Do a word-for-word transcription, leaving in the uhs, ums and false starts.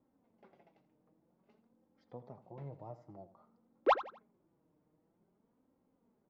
Что такое басмок?